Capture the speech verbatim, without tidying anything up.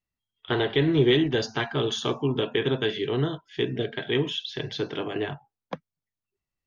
En aquest nivell destaca el sòcol de pedra de Girona fet de carreus sense treballar.